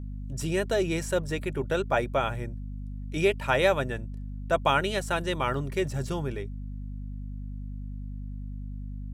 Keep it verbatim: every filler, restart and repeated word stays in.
जीअं त इहे सभु जेके टुटल पाइप आहिनि, इहे ठाहिया वञनि त पाणी असां जे माण्हुनि खे झझो मिले।